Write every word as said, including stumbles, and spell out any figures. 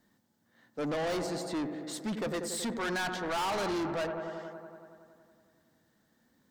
The noise is to speak of its supernaturality, but